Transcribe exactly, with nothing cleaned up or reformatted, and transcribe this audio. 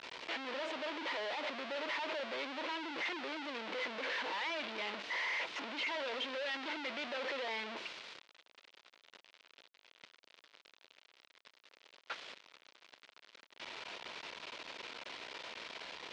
في المدرسة درجة حرارة في درجة حرارة أربعين درجة عنده امتحان بينزل يمتحن عادي يعني، مفيش حاجة، مش اللي هو يمتحن من البيت بقى وكده يعني.